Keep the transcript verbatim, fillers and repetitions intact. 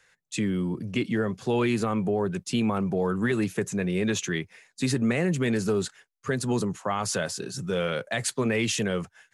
to get your employees on board, the team on board, really fits in any industry. So he said management is those principles and processes, the explanation of